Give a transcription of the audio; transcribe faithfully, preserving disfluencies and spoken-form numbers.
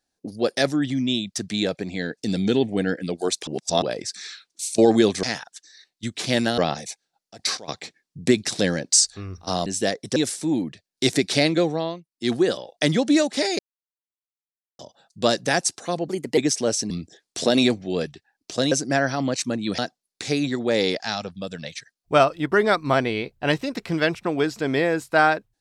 whatever you need to be up in here in the middle of winter in the worst possible ways. Four-wheel drive. You cannot drive a truck, big clearance. Mm. Um, is that it doesn't have food. If it can go wrong, it will. And you'll be okay. But that's probably the biggest lesson. Plenty of wood. Plenty. Doesn't matter how much money you have. Pay your way out of Mother Nature. Well, you bring up money. And I think the conventional wisdom is that